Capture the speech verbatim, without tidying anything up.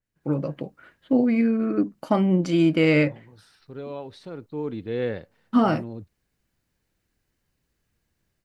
ころだと。そういう感じで、あ、それはおっしゃる通りで、はい。あの、